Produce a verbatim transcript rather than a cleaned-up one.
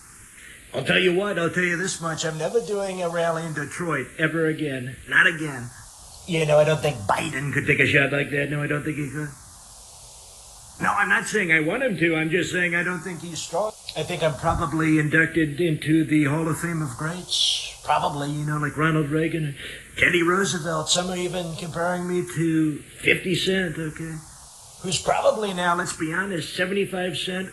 I'll tell you what, I'll tell you this much. I'm never doing a rally in Detroit ever again. Not again. You know, I don't think Biden could take a shot like that. No, I don't think he could. No, I'm not saying I want him to. I'm just saying I don't think he's strong. I think I'm probably inducted into the Hall of Fame of Greats. Probably, you know, like Ronald Reagan and Teddy Roosevelt. Some are even comparing me to fifty cent, okay? Who's probably now, let's be honest, seventy-five cent